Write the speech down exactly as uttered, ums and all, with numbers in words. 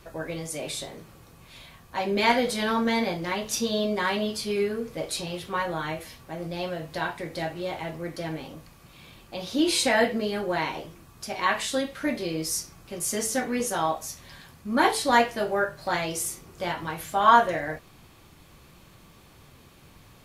organization. I met a gentleman in nineteen ninety-two that changed my life by the name of Doctor W. Edward Deming. And he showed me a way to actually produce consistent results, much like the workplace that my father